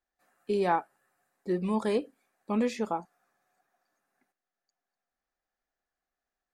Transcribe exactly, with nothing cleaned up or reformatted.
et à de Morez dans le Jura.